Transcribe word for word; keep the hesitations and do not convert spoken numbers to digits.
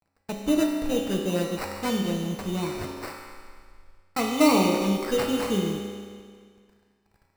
A bit of paper there was crumbling into ash. A lull in curtain scene.